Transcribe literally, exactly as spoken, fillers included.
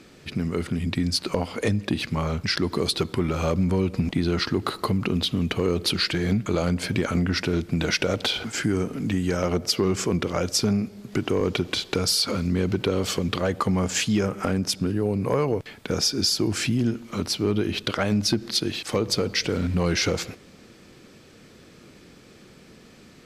im öffentlichen Dienst auch endlich mal einen Schluck aus der Pulle haben wollten. Dieser Schluck kommt uns nun teuer zu stehen. Allein für die Angestellten der Stadt für die Jahre zwölf und dreizehn bedeutet das ein Mehrbedarf von drei Komma einundvierzig Millionen Euro. Das ist so viel, als würde ich dreiundsiebzig Vollzeitstellen neu schaffen.